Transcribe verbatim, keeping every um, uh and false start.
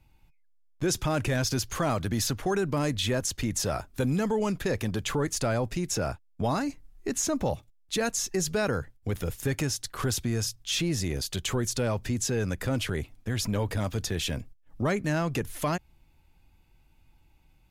This podcast is proud to be supported by Jets Pizza, the number one pick in Detroit-style pizza. Why? It's simple. Jets is better. With the thickest, crispiest, cheesiest Detroit-style pizza in the country, there's no competition. Right now, get five...